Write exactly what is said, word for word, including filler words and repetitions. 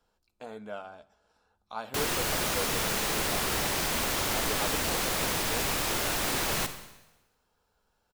And uh, I heard that